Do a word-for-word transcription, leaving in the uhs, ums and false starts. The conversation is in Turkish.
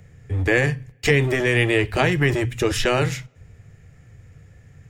de kendilerini kaybedip coşar,